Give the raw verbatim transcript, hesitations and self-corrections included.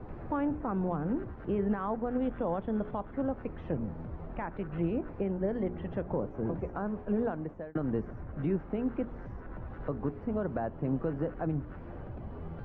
Point someone is now going to be taught in the popular fiction category in the literature courses. Okay, I'm a little undecided on this. Do you think it's a good thing or a bad thing? Because, I mean,